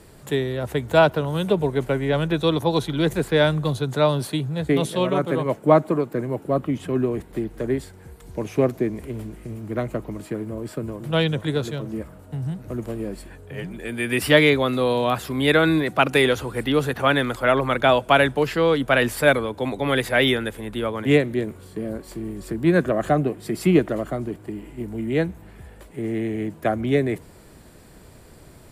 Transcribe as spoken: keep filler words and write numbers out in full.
este, afectada hasta el momento porque prácticamente todos los focos silvestres se han concentrado en cisnes. Sí, no solo, verdad, pero... tenemos cuatro, tenemos cuatro y solo este, tres, por suerte, en, en, en granjas comerciales. No, eso no. No hay una explicación. No le pondría, uh-huh. no le pondría decir. Eh, decía que cuando asumieron, parte de los objetivos estaban en mejorar los mercados para el pollo y para el cerdo. ¿Cómo, cómo les ha ido en definitiva con eso? Bien, bien. O sea, se, se viene trabajando, se sigue trabajando este, muy bien. Eh, también este,